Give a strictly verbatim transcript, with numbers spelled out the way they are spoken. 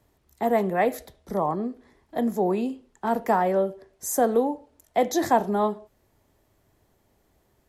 Er enghraifft, bron, yn fwy, ar gael, sylw, edrych arno,